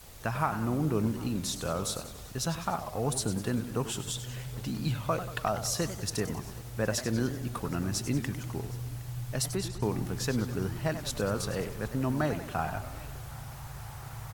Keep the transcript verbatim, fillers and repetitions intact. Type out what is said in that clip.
der har nogenlunde ens størrelser, ja, så har årstiden den luksus, at de i høj grad selv bestemmer, hvad der skal ned i kundernes indkøbskurve. Er spidskålen for eksempel blevet halv størrelse af, hvad den normalt plejer,